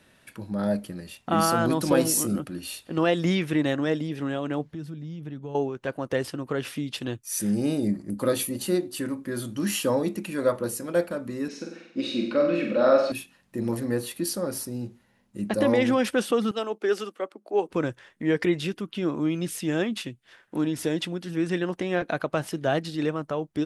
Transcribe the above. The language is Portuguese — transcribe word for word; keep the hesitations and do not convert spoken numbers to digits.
por máquinas. Eles são Ah, não muito mais são. simples. Não é livre, né? Não é livre, não é, não é um peso livre igual até acontece no CrossFit, né? Sim, o CrossFit tira o peso do chão e tem que jogar para cima da cabeça, esticando os braços. Tem movimentos que são assim. Até mesmo Então, as pessoas usando o peso do próprio corpo, né? E eu acredito que o iniciante, o iniciante muitas vezes ele não tem a, a capacidade de levantar o peso